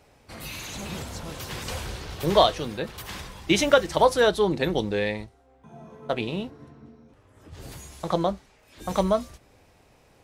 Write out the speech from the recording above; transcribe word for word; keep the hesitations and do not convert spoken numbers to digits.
뭔가 아쉬운데? 리신까지 잡았어야 좀 되는 건데. 답이 한 칸만? 한 칸만?